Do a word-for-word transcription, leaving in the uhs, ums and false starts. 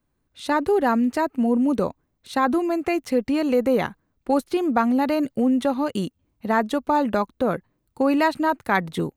ᱥᱟᱹᱫᱷᱩ ᱨᱟᱢᱪᱟᱸᱫᱽ ᱢᱩᱨᱢᱩ ᱫᱚ ᱥᱟᱹᱫᱷᱩ ᱢᱮᱱᱛᱮᱭ ᱪᱷᱟᱹᱴᱭᱟᱹᱨ ᱞᱮᱫᱮᱭᱟ ᱯᱚᱪᱷᱤᱢ ᱵᱟᱝᱞᱟ ᱨᱮᱱ ᱩᱱ ᱡᱚᱦᱚᱜ ᱤᱡ ᱨᱟᱡᱽᱡᱚᱯᱟᱞ ᱰᱚᱠᱴᱚᱨ ᱠᱳᱹᱭᱞᱟᱥᱱᱟᱛᱷ ᱠᱟᱴᱡᱩ ᱾